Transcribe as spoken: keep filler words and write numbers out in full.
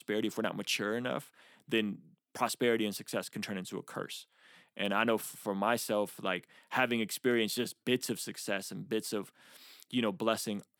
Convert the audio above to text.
prosperity, if we're not mature enough, then prosperity and success can turn into a curse. And I know for myself, like having experienced just bits of success and bits of, you know, blessing,